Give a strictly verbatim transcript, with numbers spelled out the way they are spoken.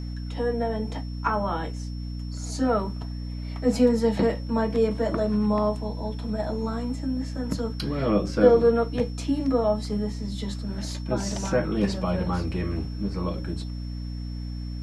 turn them into allies. So it seems as if it might be a bit like Marvel Ultimate Alliance in the sense of well, building up your team, but obviously this is just in the Spider-Man. It's certainly universe. a Spider-Man game, and there's a lot of good